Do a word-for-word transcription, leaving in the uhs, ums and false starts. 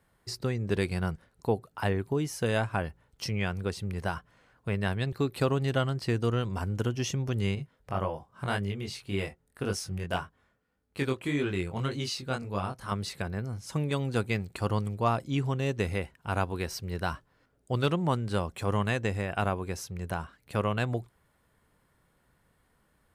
그리스도인들에게는 꼭 알고 있어야 할 중요한 것입니다. 왜냐하면 그 결혼이라는 제도를 만들어주신 분이 바로 하나님이시기에 그렇습니다. 기독교 윤리, 오늘 이 시간과 다음 시간에는 성경적인 결혼과 이혼에 대해 알아보겠습니다. 오늘은 먼저 결혼에 대해 알아보겠습니다. 결혼의 목